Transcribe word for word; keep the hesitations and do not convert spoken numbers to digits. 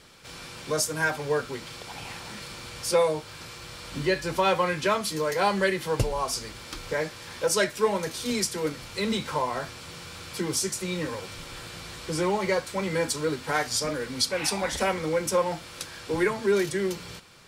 less than half a work week. So you get to five hundred jumps, you're like, I'm ready for velocity. Okay, that's like throwing the keys to an Indy car to a sixteen year old, because they've only got twenty minutes to really practice under it, and we spend so much time in the wind tunnel, but we don't really do